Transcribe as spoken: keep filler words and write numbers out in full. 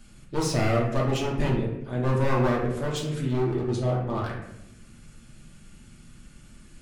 Yes, sire, that was your opinion. I know very well, but fortunately for you, it was not mine.